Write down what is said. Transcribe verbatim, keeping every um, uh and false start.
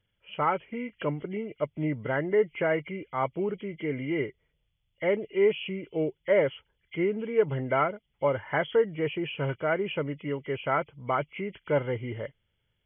साथ ही कंपनी अपनी ब्रांडेड चाय की आपूर्ति के लिए N A C O F, केंद्रीय भंडार और हैफेड जैसी सहकारी समितियों के साथ बातचीत कर रही है।